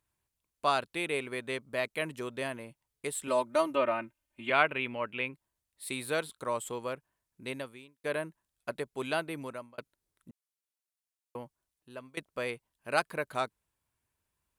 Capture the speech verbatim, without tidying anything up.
ਭਾਰਤੀ railway ਦੇ backend ਜੋਧਿਆਂ ਨੇ ਇਸ ਲੌਕਡਾਊਨ ਦੌਰਾਨ ਯਾਰਡ ਰੀਮਾਡਲਿੰਗ, ਸੀਜਰਜ਼ ਕ੍ਰੌਸਓਵਰ ਦੇ ਨਵੀਨੀਕਰਨ ਅਤੇ ਪੁਲ਼ਾਂ ਦੀ ਮੁਰੰਮਤ, ਜਿਵੇਂ ਕਿ ਲੰਬਿਤ ਪਏ ਰੱਖ ਰਖਾਅ